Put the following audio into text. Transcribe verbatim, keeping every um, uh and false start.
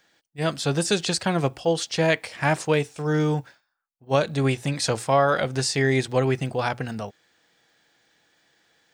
Yep. So this is just kind of a pulse check halfway through. What do we think so far of the series? What do we think will happen in the